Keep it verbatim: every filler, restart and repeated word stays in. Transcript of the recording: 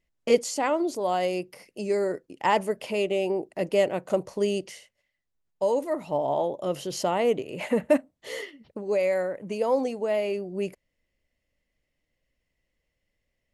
it sounds like you're advocating, again, a complete overhaul of society, where the only way we